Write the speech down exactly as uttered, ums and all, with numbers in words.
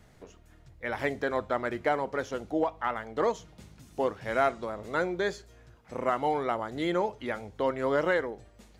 El agente norteamericano preso en Cuba, Alan Gross, por Gerardo Hernández, Ramón Labañino y Antonio Guerrero.